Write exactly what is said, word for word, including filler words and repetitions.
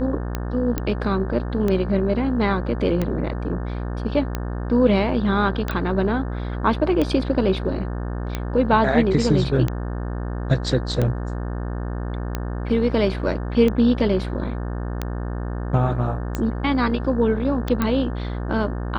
तू तू एक काम कर, तू मेरे घर में रह, मैं आके तेरे घर में रहती हूँ, ठीक है? तू रह यहाँ आके खाना बना। आज पता है किस चीज़ पे कलेश हुआ है? कोई बात भी है नहीं थी किस चीज कलेश पे? की, अच्छा अच्छा। फिर भी कलेश हुआ है, फिर भी कलेश हुआ है। हाँ हाँ। मैं नानी को बोल रही हूँ कि भाई अ,